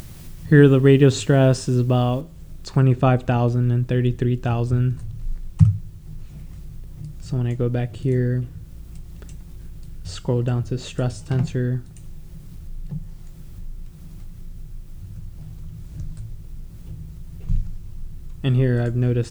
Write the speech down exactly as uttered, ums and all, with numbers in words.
Here the radial stress is about twenty-five thousand and thirty-three thousand. So when I go back here, scroll down to stress tensor, and here I've noticed